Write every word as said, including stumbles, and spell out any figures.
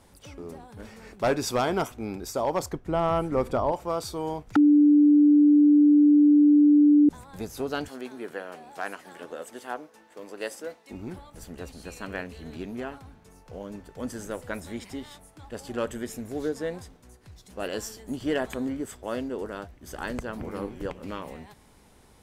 Schön, ne? Bald ist Weihnachten. Ist da auch was geplant? Läuft da auch was so? Wird so sein, von wegen wir werden Weihnachten wieder geöffnet haben für unsere Gäste. Mhm. Das, das, das haben wir eigentlich in jedem Jahr. Und uns ist es auch ganz wichtig, dass die Leute wissen, wo wir sind. Weil es nicht jeder hat Familie, Freunde oder ist einsam oder wie auch immer. Und